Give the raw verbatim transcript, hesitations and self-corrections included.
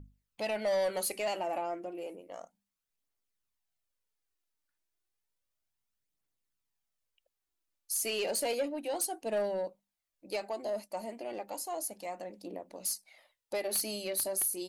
Pero no, no se queda ladrándole ni nada. Sí, o sea, ella es bullosa, pero ya cuando estás dentro de la casa se queda tranquila, pues. Pero sí, o sea, sí.